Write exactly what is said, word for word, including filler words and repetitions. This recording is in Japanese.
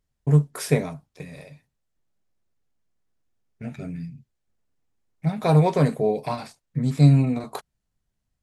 取る癖があって、なんかね、なんかあるごとにこう、あ、未然が来